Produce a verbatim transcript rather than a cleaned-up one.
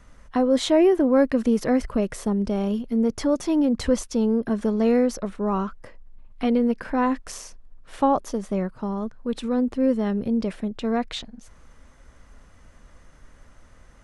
I will show you the work of these earthquakes someday, in the tilting and twisting of the layers of rock, and in the cracks, faults as they are called, which run through them in different directions.